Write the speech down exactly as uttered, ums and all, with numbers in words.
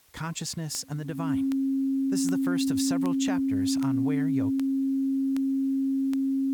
consciousness, and the divine. This is the first of several chapters on Ware Yoga.